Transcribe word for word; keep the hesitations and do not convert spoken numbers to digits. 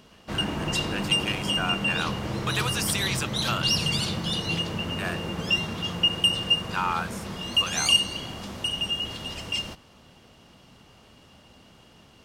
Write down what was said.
Okay, stop now. But there was a series of guns that Nas put out.